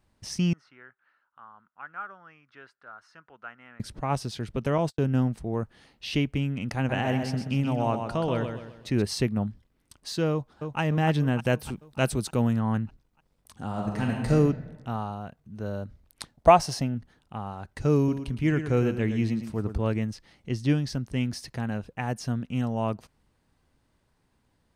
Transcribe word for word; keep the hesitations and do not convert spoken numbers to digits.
scenes here um, are not only just uh, simple dynamics processors, but they're also known for shaping and kind of adding some analog color to a signal. So I imagine that that's that's what's going on. Uh, the kind of code, uh, the processing uh, code, computer code that they're using for the plugins is doing some things to kind of add some analog